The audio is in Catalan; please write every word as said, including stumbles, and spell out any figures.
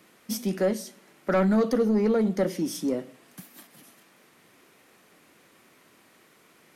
però no traduir la interfície.